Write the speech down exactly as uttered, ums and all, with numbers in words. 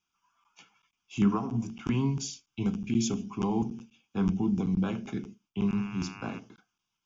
He wrapped the twins in a piece of cloth and put them back in his bag.